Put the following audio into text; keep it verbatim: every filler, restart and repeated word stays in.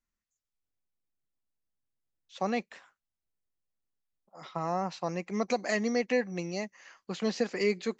Sonic. हाँ sonic मतलब animated नहीं है, उसमें सिर्फ एक जो